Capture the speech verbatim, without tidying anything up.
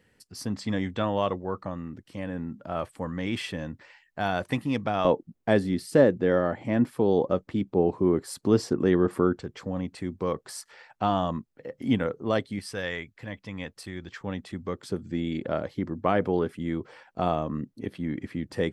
since, you know, you've done a lot of work on the Canon uh, formation, uh, thinking about, as you said, there are a handful of people who explicitly refer to twenty-two books, um, you know, like you say, connecting it to the twenty-two books of the uh, Hebrew Bible. If you, um, if you, if you take